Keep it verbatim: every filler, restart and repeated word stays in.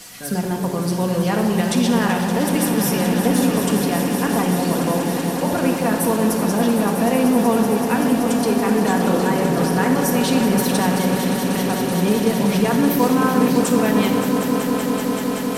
Smer napokon zvolil Jaromíra Čižnára bez diskusie, bez vypočutia a tajnou voľbou. Poprvýkrát Slovensko zažíva verejnú voľbu a vypočutie kandidátov na jedno z najmocnejších miest v štáte. Prepáčte, nejde o žiadne formálne vypočúvanie.